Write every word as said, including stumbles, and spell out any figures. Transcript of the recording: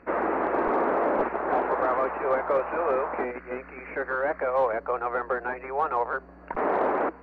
Alpha Bravo two Echo Zulu, okay, Yankee Sugar Echo, Echo November ninety-one, over.